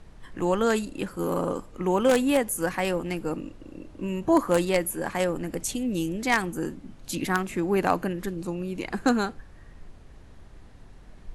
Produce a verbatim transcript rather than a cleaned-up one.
罗勒和罗勒叶子，还有那个嗯薄荷叶子，还有那个青柠，这样子挤上去味道更正宗一点。呵呵